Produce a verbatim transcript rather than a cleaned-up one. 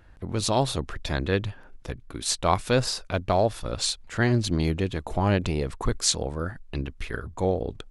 It was also pretended that Gustavus Adolphus transmuted a quantity of quicksilver into pure gold.